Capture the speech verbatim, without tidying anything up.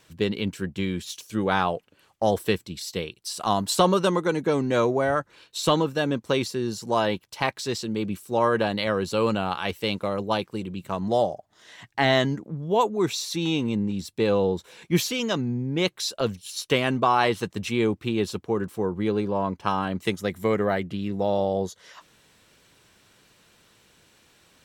been introduced throughout all fifty states. Um, some of them are going to go nowhere. Some of them in places like Texas and maybe Florida and Arizona, I think, are likely to become law. And what we're seeing in these bills, you're seeing a mix of standbys that the G O P has supported for a really long time, things like voter I D laws.